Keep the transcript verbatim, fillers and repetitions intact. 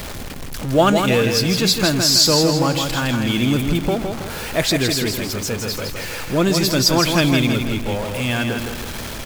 One, One is, is you just spend, spend so much time meeting with people. Actually, there's three things. Let's say it this way. One is you spend so much time meeting with people, and